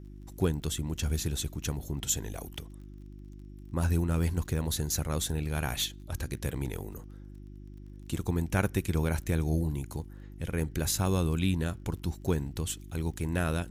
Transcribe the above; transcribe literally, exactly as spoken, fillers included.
cuentos y muchas veces los escuchamos juntos en el auto. Más de una vez nos quedamos encerrados en el garage hasta que termine uno. Quiero comentarte que lograste algo único. He reemplazado a Dolina por tus cuentos, algo que nada